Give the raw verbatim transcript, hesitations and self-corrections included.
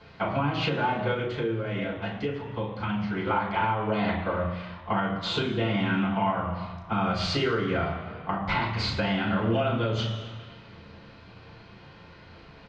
Now, why should I go to a, a difficult country like Iraq or, or Sudan or uh, Syria or Pakistan or one of those